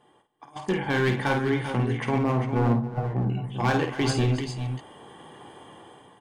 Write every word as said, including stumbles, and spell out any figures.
After her recovery from the trauma of war, Violet resumed